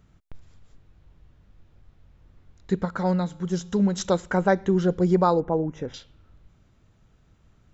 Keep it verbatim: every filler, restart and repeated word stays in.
ты пока у нас будешь думать что сказать ты уже по ебалу получишь